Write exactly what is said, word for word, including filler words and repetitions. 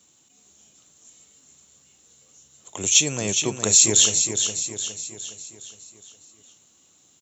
включи на ютуб кассирши